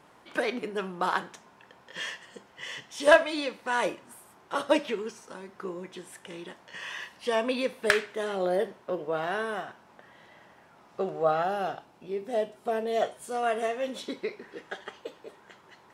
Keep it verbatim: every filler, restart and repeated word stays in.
been in the mud. Show me your face. Oh, you're so gorgeous, Keita. Show me your feet, darling. Oh, wow. Oh, wow. You've had fun outside, haven't you?